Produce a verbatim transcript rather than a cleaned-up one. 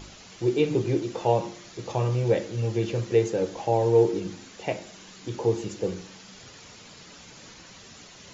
We aim to build econ economy where innovation plays a core role in tech ecosystem.